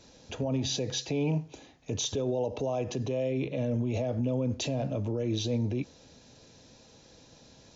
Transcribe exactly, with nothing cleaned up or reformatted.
twenty sixteen. It still will apply today, and we have no intent of raising the